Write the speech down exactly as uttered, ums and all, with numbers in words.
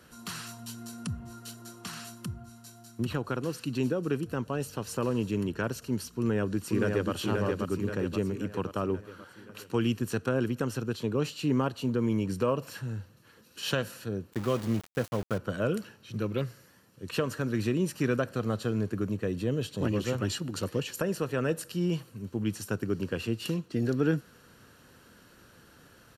Michał Karnowski, dzień dobry, witam Państwa w salonie dziennikarskim wspólnej audycji Radia Warszawa, Tygodnika Idziemy i portalu w polityce kropka p l. Witam serdecznie gości. Marcin Dominik Zdort, szef tygodnik T V P kropka p l. Dzień dobry. Ksiądz Henryk Zieliński, redaktor naczelny Tygodnika Idziemy. Szczęść Boże. Państwu, Bóg zapłać. Stanisław Janecki, publicysta Tygodnika Sieci. Dzień dobry.